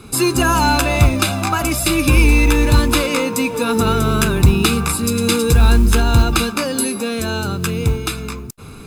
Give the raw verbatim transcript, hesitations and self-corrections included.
कहानी च रांझा बदल गया वे।